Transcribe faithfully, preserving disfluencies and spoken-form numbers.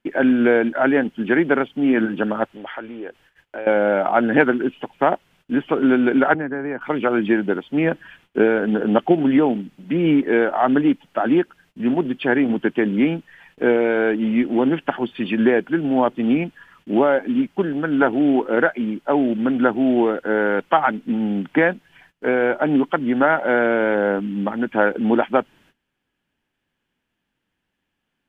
الإعلان في الجريدة الرسمية للجماعات المحلية عن هذا الاستقصاء. الإعلان هذا خرج على الجريدة الرسمية. نقوم اليوم بعملية التعليق لمدة شهرين متتاليين، ونفتح السجلات للمواطنين ولكل من له رأي أو من له طعن إن كان أن يقدم معناتها الملاحظات